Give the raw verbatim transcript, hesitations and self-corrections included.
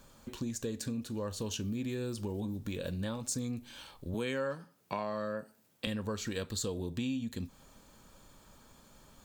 Please stay tuned to our social medias where we will be announcing where our anniversary episode will be. You can